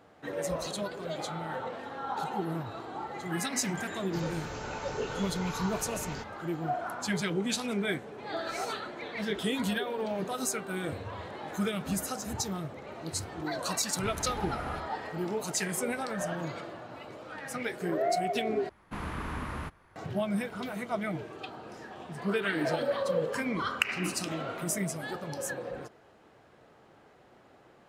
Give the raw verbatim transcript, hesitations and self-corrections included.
그래서 가져왔다는 게 정말 기쁘고요. 좀 예상치 못했던 일인데 정말 정말 감격스럽습니다. 그리고 지금 제가 목이 쉬었는데 사실 개인 기량으로 따졌을 때 그대랑 비슷하지 했지만 뭐 같이 전략 짜고 그리고 같이 레슨 해가면서 상대 그 저희 팀 보완을 해, 해가면 고대를 이제 좀 큰 점수차로 결승에서 이겼던 것 같습니다.